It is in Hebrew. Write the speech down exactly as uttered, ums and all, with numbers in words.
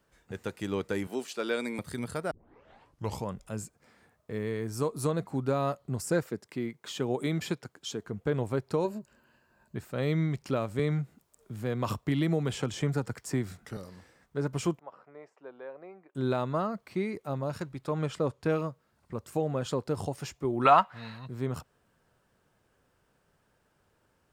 את כאילו, את העיבוב של הלרנינג מתחיל מחדש. נכון, אז אה, זו, זו נקודה נוספת, כי כשרואים שת, שקמפיין עובד טוב, לפעמים מתלהבים ומכפילים ומשלשים את התקציב. כן. וזה פשוט מכניס ללרנינג. למה? כי המערכת פתאום יש לה יותר פלטפורמה, יש לה יותר חופש פעולה, mm-hmm. והיא